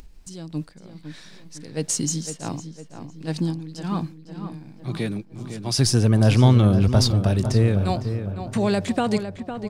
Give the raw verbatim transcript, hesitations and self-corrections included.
dire. Donc, euh, est-ce qu'elle va être saisie, ça, ça l'avenir nous le dira. Ok, donc okay, vous pensez que ces aménagements ne, ne passeront pas l'été euh, Non, non, pour la plupart des, la plupart des